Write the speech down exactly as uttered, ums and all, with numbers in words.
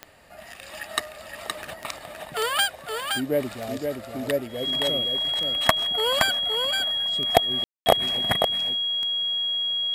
Be ready, guys. Be ready, guys. Be ready, ready, ready, ready. Six, eight.